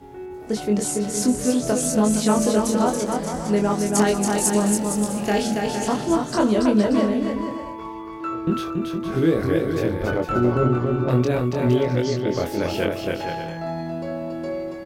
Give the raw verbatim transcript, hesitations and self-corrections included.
Ich finde es super, dass man die Chance dazu hat, indem man auch zeigen, dass man die gleichen Sachen machen kann. Ja, und, und, und höhere Temperaturen an der Meeresoberfläche.